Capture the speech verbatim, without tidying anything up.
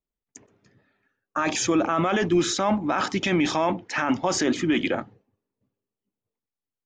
عکسالعمل دوستام وقتی که میخوام تنها سلفی بگیرم